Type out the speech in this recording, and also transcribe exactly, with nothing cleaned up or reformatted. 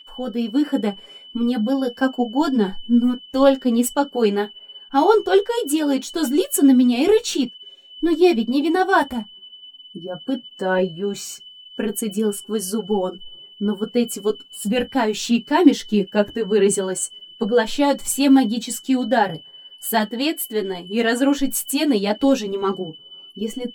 Входа и выхода мне было как угодно, но только неспокойно. А он только и делает, что злится на меня и рычит. Но я ведь не виновата. «Я пытаюсь», — процедил сквозь зубы он. «Но вот эти вот сверкающие камешки, как ты выразилась, поглощают все магические удары. Соответственно, и разрушить стены я тоже не могу. Если